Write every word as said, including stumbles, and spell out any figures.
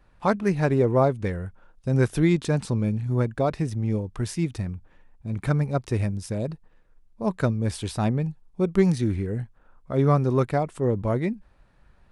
Hardly had he arrived there than the three gentlemen who had got his mule perceived him, and coming up to him said, "Welcome, Mister Simon. What brings you here? Are you on the lookout for a bargain?"